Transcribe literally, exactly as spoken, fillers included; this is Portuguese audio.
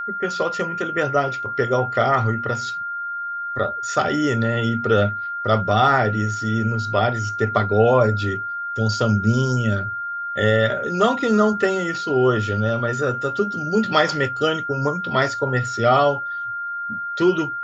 o pessoal tinha muita liberdade para pegar o carro e para sair, né? Ir para para bares e nos bares ter pagode, ter um sambinha. É, não que não tenha isso hoje, né? Mas está tudo muito mais mecânico, muito mais comercial, tudo